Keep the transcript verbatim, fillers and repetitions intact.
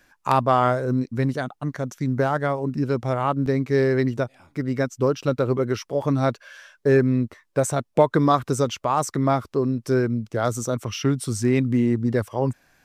Aber ähm, wenn ich an Ann-Kathrin Berger und ihre Paraden denke, wenn ich da denke, wie ganz Deutschland darüber gesprochen hat, ähm, das hat Bock gemacht, das hat Spaß gemacht und ähm, ja, es ist einfach schön zu sehen, wie, wie der Frauen